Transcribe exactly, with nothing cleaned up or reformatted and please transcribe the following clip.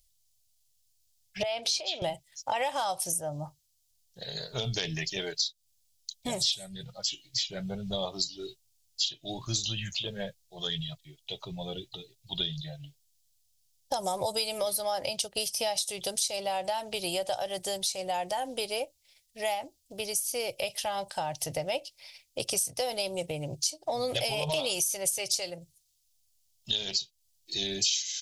RAM şey mi? Ara hafıza mı? Ee, ön bellek, evet. Yani işlemlerin, işlemlerin daha hızlı, işte o hızlı yükleme olayını yapıyor. Takılmaları da bu da engelliyor. Tamam, o benim o zaman en çok ihtiyaç duyduğum şeylerden biri ya da aradığım şeylerden biri RAM, birisi ekran kartı demek. İkisi de önemli benim için. Onun Depolama, e, en iyisini seçelim. Evet. E,